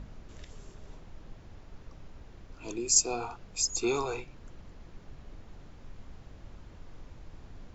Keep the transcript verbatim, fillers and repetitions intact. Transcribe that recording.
Алиса, сделай